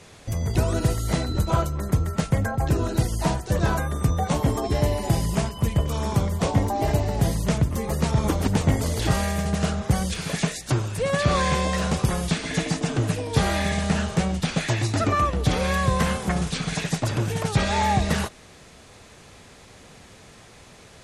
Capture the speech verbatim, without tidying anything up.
Doing it in the park, doing it after dark. Oh yeah, Rock Creek Park. Oh yeah, Rock Creek Park. Come on,